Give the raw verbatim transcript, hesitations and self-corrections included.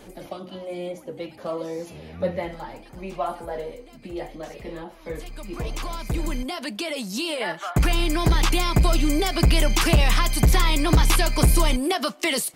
the funkiness, the big colors, but then like Reebok let it be athletic enough for people. You would never get a year. Praying on my downfall, you never get a prayer. Had to tie in on my circle so I never fit a